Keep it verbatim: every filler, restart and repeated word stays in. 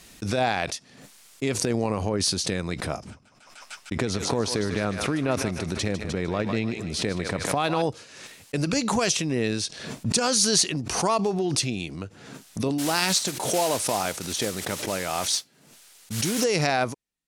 that if they want to hoist the Stanley Cup. Because, of course, they were down three nothing to the Tampa Bay Lightning in the Stanley Cup final. And the big question is, does this improbable team, the last to qualify for the Stanley Cup playoffs, do they have